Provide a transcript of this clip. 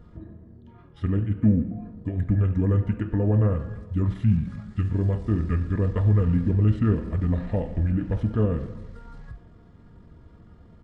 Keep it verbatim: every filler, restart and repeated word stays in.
Selain itu, keuntungan jualan tiket perlawanan, jersey, cenderamata dan geran tahunan Liga Malaysia adalah hak pemilik pasukan.